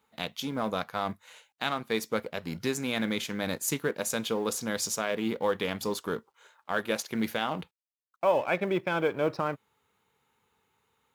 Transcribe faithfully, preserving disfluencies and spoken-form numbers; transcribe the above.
at gmail dot com, and on Facebook at the Disney Animation Minute Secret Essential Listener Society or Damsels Group. Our guest can be found? Oh, I can be found at No Time